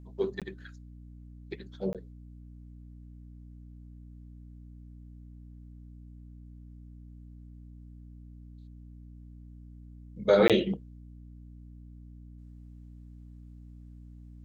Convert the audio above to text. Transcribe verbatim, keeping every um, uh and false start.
au télétravail. Bah oui.